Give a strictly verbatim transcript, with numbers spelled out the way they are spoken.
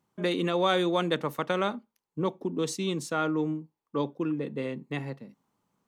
ɗe ina wawi wonde to fatala nokkuɗo Siin Saalum ɗo kulle ɗe nehete.